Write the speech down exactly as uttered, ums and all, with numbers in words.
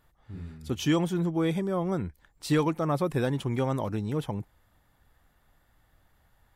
음. 그래서 주영순 후보의 해명은 지역을 떠나서 대단히 존경하는 어른이요. 정...